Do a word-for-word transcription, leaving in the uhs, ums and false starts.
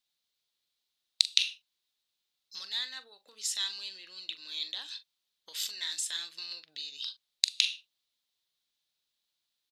munaana bw'okubisaamu emirundi mwenda ofuna nsanvu mu bbiri.